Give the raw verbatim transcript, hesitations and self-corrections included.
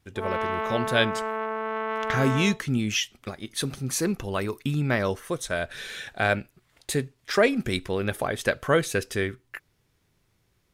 developing your content, how you can use like something simple like your email footer um, to train people in a five-step process to